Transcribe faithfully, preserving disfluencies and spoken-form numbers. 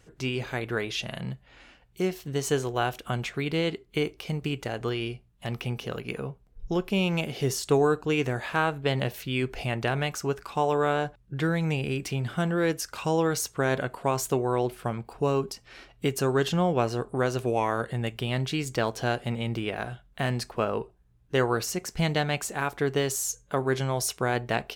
dehydration. If this is left untreated, it can be deadly and can kill you. Looking historically, there have been a few pandemics with cholera. During the eighteen hundreds, cholera spread across the world from, quote, its original res- reservoir in the Ganges Delta in India, end quote. There were six pandemics after this original spread that